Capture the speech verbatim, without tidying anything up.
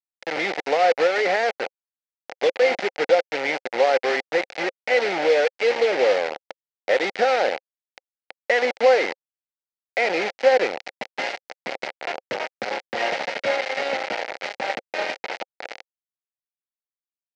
Music library has it. The basic production music library takes you anywhere in the world, anytime, any place, any setting.